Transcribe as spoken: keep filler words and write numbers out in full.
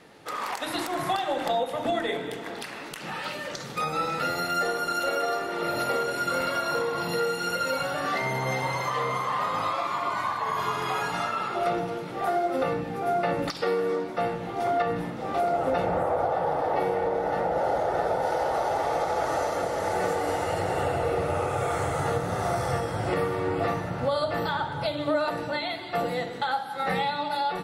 This is your final call for boarding. Woke up in Brooklyn with a frown